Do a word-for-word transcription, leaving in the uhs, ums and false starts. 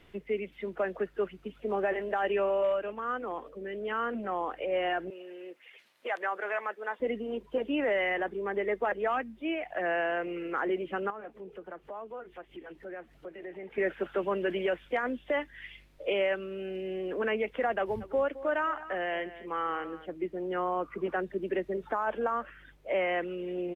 inserirsi un po' in questo fittissimo calendario romano come ogni anno e um, sì, abbiamo programmato una serie di iniziative, la prima delle quali oggi ehm, alle diciannove, appunto fra poco, infatti penso che potete sentire il sottofondo di Io Scienze, e, um, una chiacchierata con Porpora, eh, insomma non c'è bisogno più di tanto di presentarla. Ehm,